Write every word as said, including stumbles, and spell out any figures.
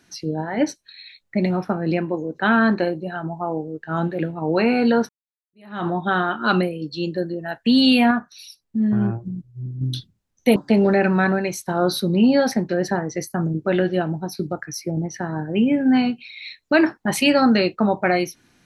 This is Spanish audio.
ciudades. Tenemos familia en Bogotá, entonces viajamos a Bogotá donde los abuelos, viajamos a, a Medellín donde una tía. mm, Ah, te- Tengo un hermano en Estados Unidos, entonces a veces también pues los llevamos a sus vacaciones a Disney. Bueno, así donde como para disfrutar.